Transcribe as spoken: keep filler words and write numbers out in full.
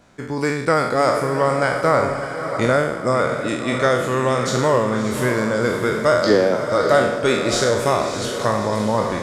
People they don't go out for a run that day, you know, like you, you go for a run tomorrow and you're feeling a little bit better. Yeah. Like don't beat yourself up. It's kind of one of my big